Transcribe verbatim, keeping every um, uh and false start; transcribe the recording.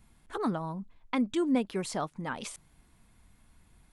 Come along, and do make yourself nice.